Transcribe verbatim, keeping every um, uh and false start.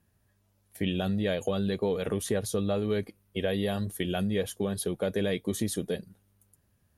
Finlandia hegoaldeko errusiar soldaduek irailean Finlandia eskuan zeukatela ikusi zuten.